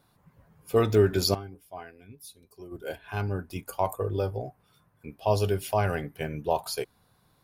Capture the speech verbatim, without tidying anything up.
Further design refinements include a hammer decocker level and positive firing pin block safety.